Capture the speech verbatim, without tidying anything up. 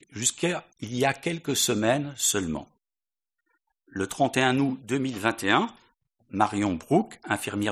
jusqu'à il y a quelques semaines seulement. Le trente et un août deux mille vingt et un, Marion Brooke, infirmière